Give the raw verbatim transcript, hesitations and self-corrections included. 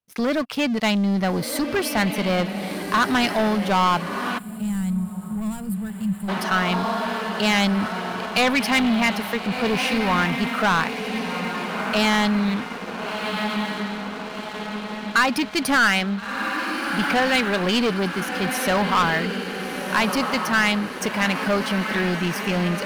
little kid that I knew that was super sensitive at my old job, and while I was working full time, and every time he had to freaking put a shoe on, he'd cry. And I took the time, because I related with this kid so hard, I took the time to kind of coach him through these feelings